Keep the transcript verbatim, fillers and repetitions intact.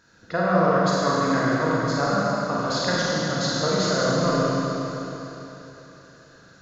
Cada hora extraordinària realitzada, el descans compensatori serà una hora.